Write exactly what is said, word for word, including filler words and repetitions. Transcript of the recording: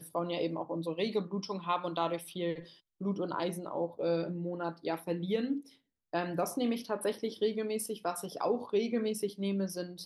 Frauen ja eben auch unsere rege Blutung haben und dadurch viel Blut und Eisen auch äh, im Monat ja verlieren. Ähm, das nehme ich tatsächlich regelmäßig. Was ich auch regelmäßig nehme, sind